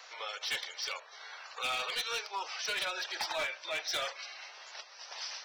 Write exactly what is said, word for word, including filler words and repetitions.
uh, chicken. So uh, let me go ahead and we'll show you how this gets light, lights up.